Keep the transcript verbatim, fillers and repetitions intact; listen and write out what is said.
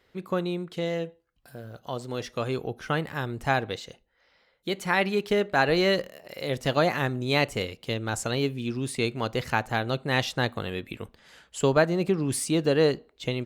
میکنیم که آزمایشگاه اوکراین امن‌تر بشه. یه طریه که برای ارتقای امنیته که مثلا یه ویروس یا یک ماده خطرناک نشر نکنه به بیرون. صحبت اینه که روسیه داره چنین